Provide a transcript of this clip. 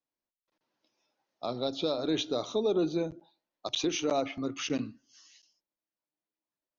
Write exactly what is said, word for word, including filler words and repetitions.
Аӷацәа рышьҭа ахыларазы аԥсыҽра аашәмырԥшын.